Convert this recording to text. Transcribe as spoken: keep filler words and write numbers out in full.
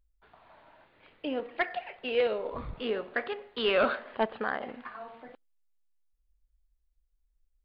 Ew, frickin' ew. Ew, frickin' ew. That's mine.